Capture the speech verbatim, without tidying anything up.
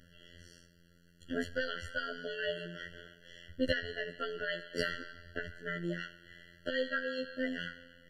Vois pelastaa maailman. Mitä niitä nyt on kaikkia? Batmania, taikaviikkoja.